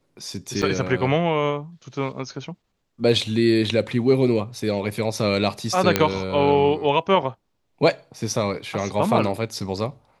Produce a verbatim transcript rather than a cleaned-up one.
C'était. Ça, il s'appelait euh, comment, euh, toute indiscrétion? Bah, je l'ai je l'ai appelé Werenoi. C'est en référence à l'artiste. Ah d'accord, au, euh, au rappeur. Ouais, c'est ça, ouais. Je suis Ah un c'est grand pas fan, mal. en fait, c'est pour ça.